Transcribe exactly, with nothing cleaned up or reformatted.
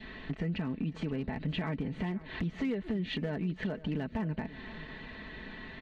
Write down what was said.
增长预计为百分之二点三，比四月份时的预测低了半个百分点。